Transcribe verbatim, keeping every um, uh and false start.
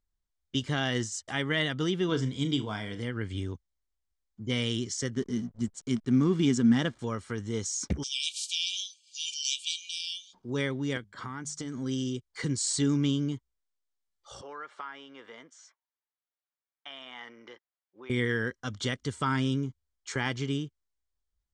because I read, I believe it was an IndieWire, their review. They said that it, it, it, the movie is a metaphor for this lifestyle where we are constantly consuming horrifying events and we're objectifying tragedy